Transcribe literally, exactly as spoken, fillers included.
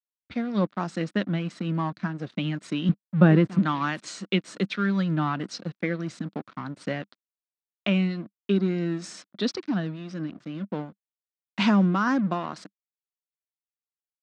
parallel process, that may seem all kinds of fancy, but it's Okay. not. It's it's really not. It's a fairly simple concept. And it is just to kind of use an example, how my boss